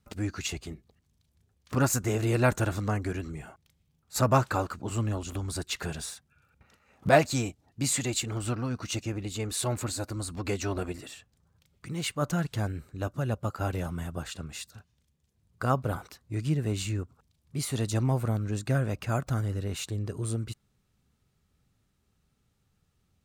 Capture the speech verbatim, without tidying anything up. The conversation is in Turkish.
Büyük çekin. Burası devriyeler tarafından görünmüyor. Sabah kalkıp uzun yolculuğumuza çıkarız. Belki bir süre için huzurlu uyku çekebileceğimiz son fırsatımız bu gece olabilir. Güneş batarken lapa lapa kar yağmaya başlamıştı. Gabrand, Yugir ve Jiyub bir süre cama vuran rüzgar ve kar taneleri eşliğinde uzun bir